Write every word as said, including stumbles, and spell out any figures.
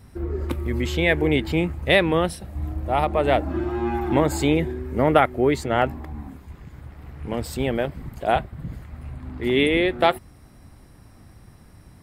E o bichinho é bonitinho, é mansa, tá, rapaziada? Mansinha, não dá coice, nada. Mansinha mesmo, tá? E tá...